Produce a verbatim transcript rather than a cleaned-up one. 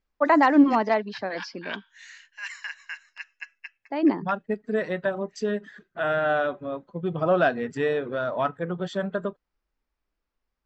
ওটা দারুণ মজার বিষয় ছিল, তাই না? আমার ক্ষেত্রে এটা হচ্ছে আহ খুবই ভালো লাগে যে অর্ক এডুকেশনটা তো